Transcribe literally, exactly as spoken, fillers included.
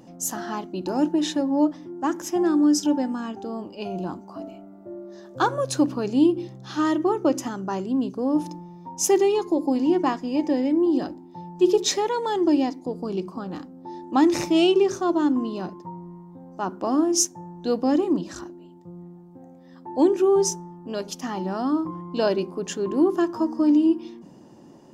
سحر بیدار بشه و وقت نماز رو به مردم اعلام کنه. اما توپلی هر بار با تنبلی میگفت صدای قوقولی بقیه داره میاد. دیگه چرا من باید قوقولی کنم؟ من خیلی خوابم میاد. و باز دوباره میخوابید. اون روز نوک طلا، لاری کوچولو و کاکلی